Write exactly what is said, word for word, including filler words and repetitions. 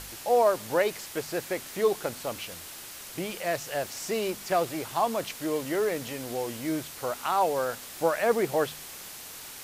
or brake-specific fuel consumption. B S F C tells you how much fuel your engine will use per hour for every horsepower